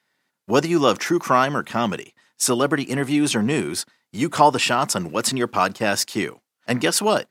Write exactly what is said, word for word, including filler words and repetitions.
Whether you love true crime or comedy, celebrity interviews or news, you call the shots on what's in your podcast queue. And guess what?